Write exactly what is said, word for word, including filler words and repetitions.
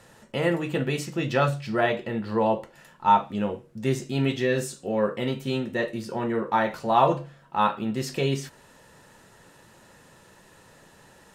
And we can basically just drag and drop uh, you know, these images or anything that is on your iCloud. Uh, in this case,